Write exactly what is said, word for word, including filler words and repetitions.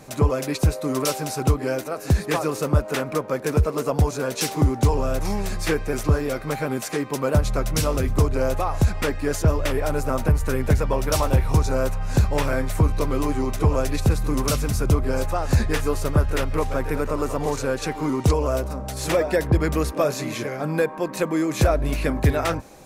Dole, když cestuju, vracím se do get. Jezdil jsem metrem, propek, teď letadle za moře, čekuju dolet. Svět je zlej jak mechanický pomeranč, tak mi nalej godet. Pek je z L A a neznám ten strain, tak zabal grama nech hořet. Oheň, furt to miluju, dole, když cestuju, vracím se do get. Jezdil jsem metrem, propek, teď letadle za moře, čekuju dolet. Svek jak kdyby byl z Paříže a nepotřebuju žádný chemky na an...